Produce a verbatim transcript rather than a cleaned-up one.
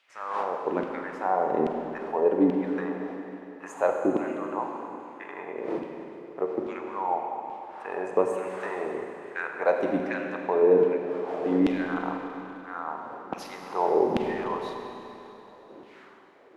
pasado por la cabeza de, de poder vivir, de, de estar jugando, ¿no? Eh, creo que para uno es bastante gratificante poder vivir a, a, haciendo videos